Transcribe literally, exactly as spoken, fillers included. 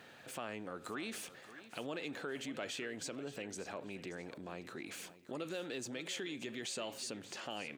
Identifying our grief, I want to encourage you by sharing some of the things that helped me during my grief. One of them is make sure you give yourself some time.